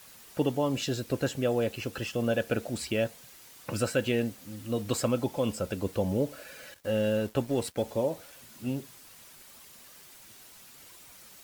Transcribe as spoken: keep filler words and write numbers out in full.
podobało mi się, że to też miało jakieś określone reperkusje w zasadzie no, do samego końca tego tomu. To było spoko.